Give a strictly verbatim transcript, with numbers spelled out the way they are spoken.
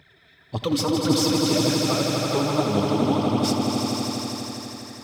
O tom samotném světě,